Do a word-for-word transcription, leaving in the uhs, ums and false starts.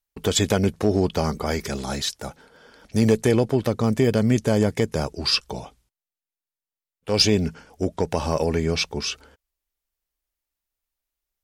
Mutta sitä nyt puhutaan kaikenlaista, niin ettei lopultakaan tiedä mitä ja ketä uskoa. Tosin ukkopaha oli joskus